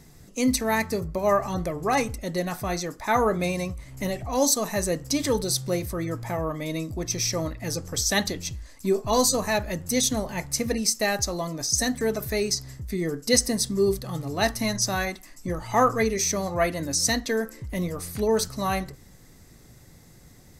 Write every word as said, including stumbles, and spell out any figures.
Interactive bar on the right identifies your power remaining, and it also has a digital display for your power remaining, which is shown as a percentage. You also have additional activity stats along the center of the face for your distance moved on the left hand side, your heart rate is shown right in the center, and your floors climbed.